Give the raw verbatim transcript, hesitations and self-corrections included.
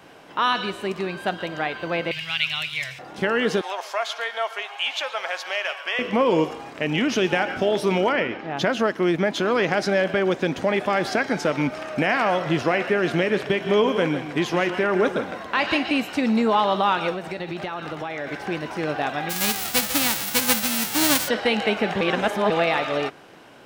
Obviously doing something right, the way they've been running all year. Kerry is a little frustrated now for each of them has made a big move, and usually that pulls them away. Yeah. Cheserek, who we mentioned earlier, hasn't had anybody within twenty-five seconds of him. Now he's right there, he's made his big move, and he's right there with him. I think these two knew all along it was going to be down to the wire between the two of them. I mean, they, they can't, they would be foolish to think they could beat him. That's the way I believe.